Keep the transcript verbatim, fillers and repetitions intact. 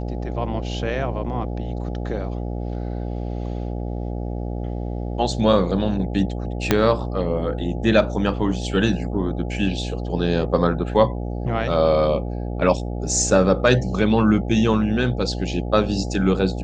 était vraiment cher, vraiment un pays coup de cœur. Je pense, moi, vraiment, mon pays de coup de cœur, euh, et dès la première fois où j'y suis allé, du coup, depuis, j'y suis retourné euh, pas mal de fois. Ouais. Euh, alors, ça va pas être vraiment le pays en lui-même parce que j'ai pas visité le reste du